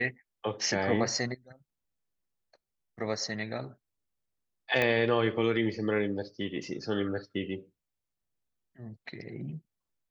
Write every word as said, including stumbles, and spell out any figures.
Ok. Se prova Senegal, prova Senegal. Eh, no, i colori mi sembrano invertiti, sì, sono invertiti. Ok.